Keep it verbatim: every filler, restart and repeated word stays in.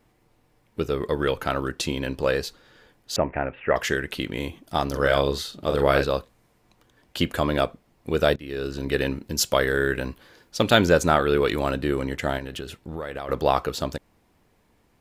with a, a real kind of routine in place, some kind of structure to keep me on the rails. Otherwise, I'll keep coming up with ideas and get in, inspired. And sometimes that's not really what you want to do when you're trying to just write out a block of something.